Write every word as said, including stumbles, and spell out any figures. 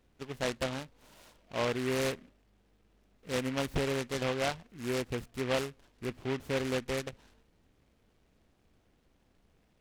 जो कुछ आइटम है। और ये एनिमल से रिलेटेड हो गया, ये फेस्टिवल, ये फूड से रिलेटेड,